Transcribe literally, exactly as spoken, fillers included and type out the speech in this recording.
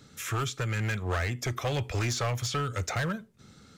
First Amendment right to call a police officer a tyrant?